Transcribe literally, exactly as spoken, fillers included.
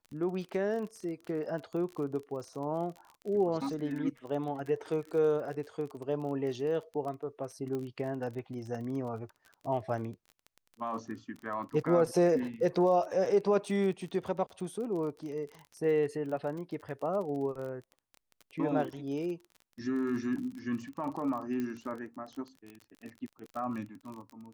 Le week-end, c'est que un truc de poisson où on se limite vraiment à des trucs, euh, à des trucs vraiment légers pour un peu passer le week-end avec les amis ou avec en famille. Waouh, c'est super. En tout Et cas, toi, c'est merci. et toi et toi tu, tu te prépares tout seul ou qui est- c'est c'est la famille qui prépare ou euh, tu es Bon, marié? je, je, je ne suis pas encore marié, je suis avec ma soeur, c'est c'est elle qui prépare, mais de temps en temps, moi